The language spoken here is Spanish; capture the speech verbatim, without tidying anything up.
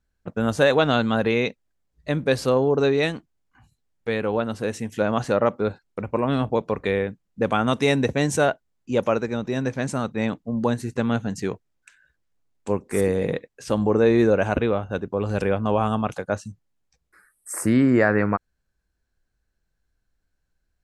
No sé, bueno, el Madrid empezó burde bien, pero bueno, se desinfló demasiado rápido. Pero es por lo mismo, pues, porque de pana no tienen defensa y aparte que no tienen defensa, no tienen un buen sistema defensivo, porque son burde vividores arriba, o sea, tipo los de arriba no bajan a marca casi. Sí, además